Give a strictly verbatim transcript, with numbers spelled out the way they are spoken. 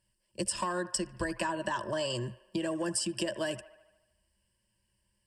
it's hard to break out of that lane. You know, once you get like